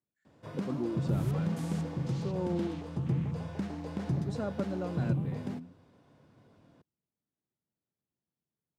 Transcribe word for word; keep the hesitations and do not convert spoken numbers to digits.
na pag-uusapan. So, pag-usapan na lang natin